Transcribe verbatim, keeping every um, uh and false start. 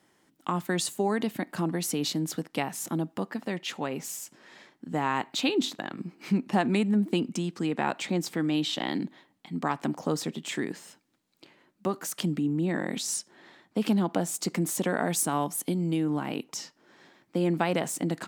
offers four different conversations with guests on a book of their choice that changed them, that made them think deeply about transformation and brought them closer to truth. Books can be mirrors. They can help us to consider ourselves in new light. They invite us into